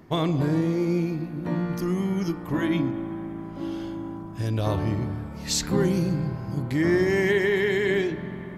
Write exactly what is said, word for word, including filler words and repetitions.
My name through the cream, and I'll hear you scream again.